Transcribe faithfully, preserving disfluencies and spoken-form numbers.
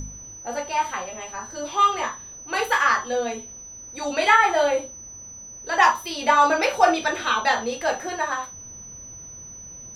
เราจะแก้ไขยังไงคะคือห้องเนี่ยไม่สะอาดเลยอยู่ไม่ได้เลยระดับสี่ดาวมันไม่ควรมีปัญหาแบบนี้เกิดขึ้นนะคะ